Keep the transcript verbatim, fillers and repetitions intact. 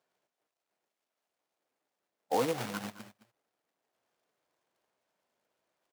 Ủa nhưng mà